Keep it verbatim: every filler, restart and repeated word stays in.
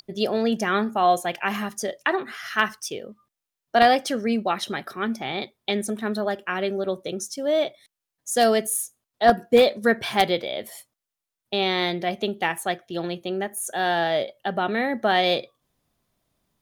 The only downfall is, like, I have to I don't have to, but I like to rewatch my content, and sometimes I like adding little things to it, so it's a bit repetitive, and I think that's, like, the only thing that's, uh, a bummer, but